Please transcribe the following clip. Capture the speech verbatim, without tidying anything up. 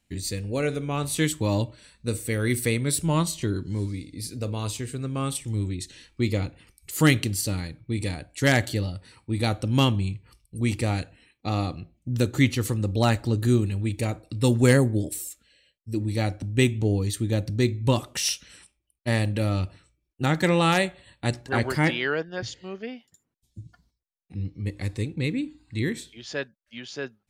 And what are the monsters? Well, the very famous monster movies, the monsters from the monster movies. We got Frankenstein, we got Dracula, we got the Mummy, we got um, the creature from the Black Lagoon, and we got the werewolf. We got the big boys, we got the big bucks. And uh, not gonna lie, I, were, I were kind deer in this movie? I think maybe deers. You said you said